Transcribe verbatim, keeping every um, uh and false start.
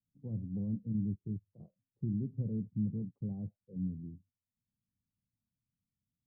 was born in Leicester to literate middle-class family.